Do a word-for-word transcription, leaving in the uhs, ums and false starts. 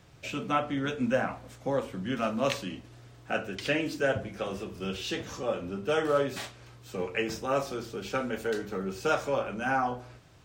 should not be written down. Of course, Rabbi Yehuda Nasi had to change that because of the shikha and the dairais. So Eis Lasos Hashem Meferu Torah Secha, and now